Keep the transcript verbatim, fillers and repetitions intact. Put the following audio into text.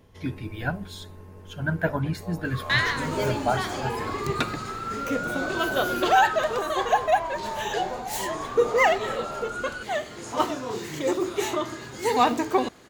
Els isquiotibials són antagonistes de les funcions del vast lateral.